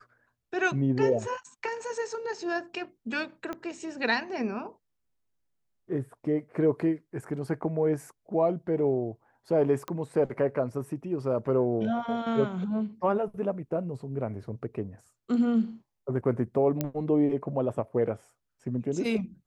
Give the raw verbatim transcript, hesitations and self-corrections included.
Pero Ni idea. Kansas, Kansas es una ciudad que yo creo que sí es grande, ¿no? Es que creo que, es que no sé cómo es cuál, pero, o sea, él es como cerca de Kansas City, o sea, pero, pero Ah, ajá, todas las de la mitad no son grandes, son pequeñas. ujú. Haz de cuenta, y todo el mundo vive como a las afueras, ¿sí me entiendes? Sí,